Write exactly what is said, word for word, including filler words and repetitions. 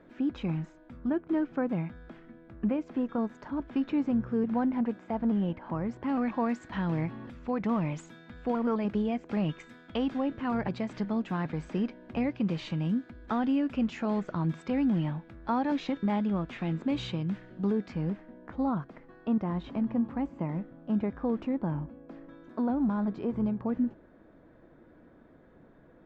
Features. Look no further. This vehicle's top features include one hundred seventy-eight horsepower horsepower, four doors, four-wheel A B S brakes, eight-way power adjustable driver's seat, air conditioning, audio controls on steering wheel, auto shift manual transmission, Bluetooth, clock, in-dash and compressor, intercooled turbo. Low mileage is an important